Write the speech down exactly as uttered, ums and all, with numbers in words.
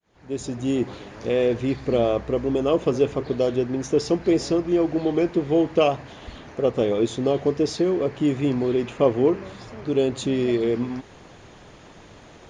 decidi é, vir para Blumenau fazer a faculdade de administração, pensando em algum momento voltar para Taió. Isso não aconteceu, aqui vim, morei de favor durante... É,